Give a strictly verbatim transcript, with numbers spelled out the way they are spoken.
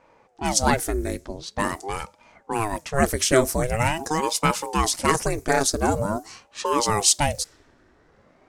It's Life in Naples Spotlight. We have a terrific show for you tonight, including special guest Kathleen Pasanomo. She is our state